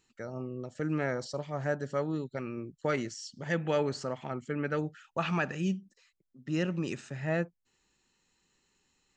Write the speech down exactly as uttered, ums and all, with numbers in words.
كان فيلم الصراحة هادف أوي وكان كويس، بحبه أوي الصراحة الفيلم ده. وأحمد عيد بيرمي إفيهات